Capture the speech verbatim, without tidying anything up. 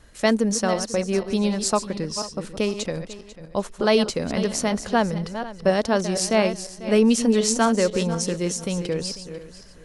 defend themselves by the opinion of Socrates, of Cato, of Plato, and of Saint Clement, but, as you say, they misunderstand the opinions of these thinkers.